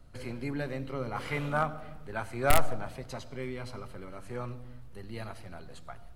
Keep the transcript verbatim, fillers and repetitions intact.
Imprescindible dentro de la agenda de la ciudad en las fechas previas a la celebración del Día Nacional de España.